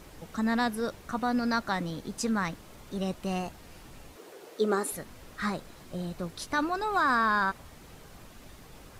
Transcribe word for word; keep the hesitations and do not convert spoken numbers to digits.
必ずカバンの中にいちまい入れています。はい。えーと、着たものは、